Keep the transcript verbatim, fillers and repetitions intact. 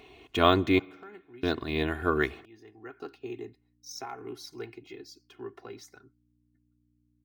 John Dean currently in a hurry. Using replicated Sarrus linkages to replace them.